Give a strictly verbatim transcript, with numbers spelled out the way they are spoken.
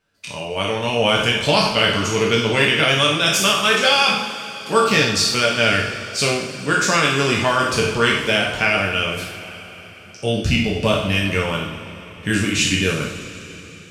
Oh, I don't know. I think cloth diapers would have been the way to go. And that's not my job. Work-ins, for that matter. So we're trying really hard to break that pattern of old people butting in going, here's what you should be doing.